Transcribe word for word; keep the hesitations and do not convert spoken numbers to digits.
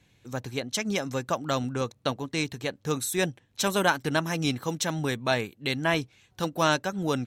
và thực hiện trách nhiệm với cộng đồng được Tổng công ty thực hiện thường xuyên trong giai đoạn từ năm hai nghìn không trăm mười bảy đến nay thông qua các nguồn